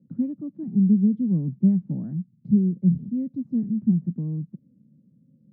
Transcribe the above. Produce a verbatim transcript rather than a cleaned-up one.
critical for individuals, therefore, to adhere to certain principles